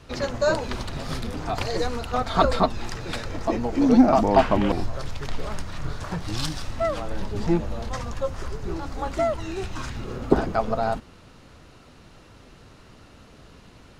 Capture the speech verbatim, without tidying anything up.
Bò thầm một. Camera.